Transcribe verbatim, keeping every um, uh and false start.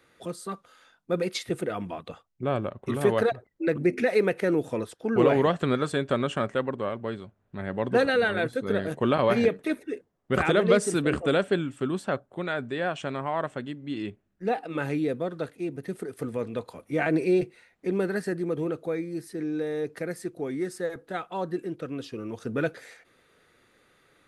خاصه ما بقتش تفرق عن بعضها. لا لا، كلها الفكره واحد. انك بتلاقي مكان وخلاص كل ولو واحد. رحت مدرسة انترناشونال هتلاقي برضو عيال بايظة، ما هي برضو لا لا لا لا بص يعني الفكره كلها هي واحد. بتفرق في باختلاف عمليه بس الفرق. باختلاف الفلوس هتكون قد ايه عشان هعرف اجيب بيه ايه. لا ما هي برضك ايه بتفرق في الفندقه، يعني ايه؟ المدرسه دي مدهونه كويس، الكراسي كويسه بتاع اه دي الانترناشونال واخد بالك.